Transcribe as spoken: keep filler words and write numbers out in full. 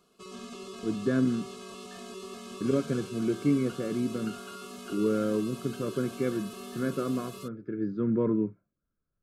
والدم اللي هو كان اسمه اللوكيميا تقريبا، وممكن سرطان الكبد. سمعت عنه اصلا في التلفزيون برضه.